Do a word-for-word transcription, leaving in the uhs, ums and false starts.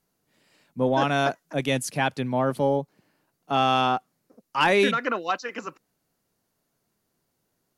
Moana against Captain Marvel. Uh, I You're not gonna watch it because of